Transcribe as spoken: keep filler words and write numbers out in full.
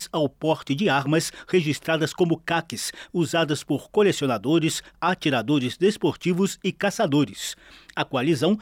ao porte de armas registradas como C A Cs, usadas por colecionadores, atiradores desportivos e caçadores. A coalizão